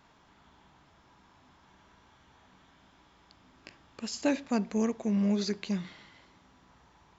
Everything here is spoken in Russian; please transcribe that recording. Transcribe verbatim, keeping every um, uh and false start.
поставь подборку музыки